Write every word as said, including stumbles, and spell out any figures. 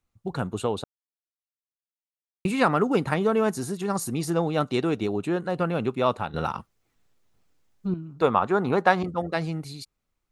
不肯不受伤。你去想嘛，如果你谈一段恋爱只是就像史密斯任务一样叠对叠，我觉得那段恋爱你就不要谈了啦。嗯，对嘛，就是你会担心东担心西。